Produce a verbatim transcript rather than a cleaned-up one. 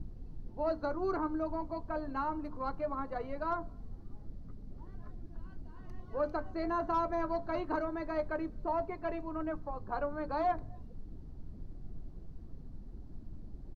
वो जरूर हम लोगों को कल नाम लिखवा के वहां जाइएगा। वो सक्सेना साहब हैं, वो कई घरों में गए, करीब सौ के करीब उन्होंने घरों में गए